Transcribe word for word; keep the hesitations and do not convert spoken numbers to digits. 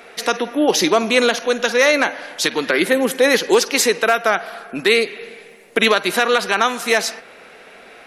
statu quo, si van bien las cuentas de AENA. ¿Se contradicen ustedes? ¿O es que se trata de privatizar las ganancias